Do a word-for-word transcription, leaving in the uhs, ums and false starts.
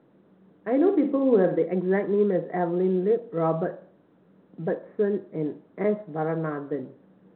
I know people who have the exact name as Evelyn Lip Robert Ibbetson and S Varathan